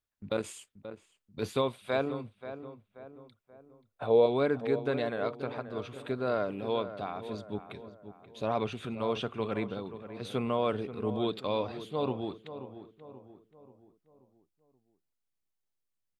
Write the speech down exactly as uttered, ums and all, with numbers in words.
بس بس هو فعلا هو وارد جدا، يعني اكتر حد بشوف كده اللي هو بتاع فيسبوك كده. بصراحة بشوف ان هو شكله غريب قوي، تحسه ان هو ر- روبوت، اه تحسه ان هو روبوت.